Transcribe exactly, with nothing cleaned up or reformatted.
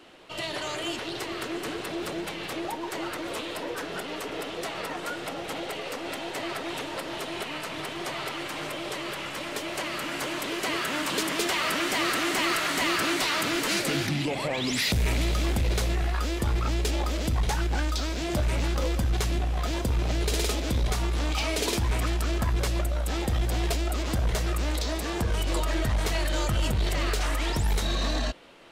The Harlem Shake.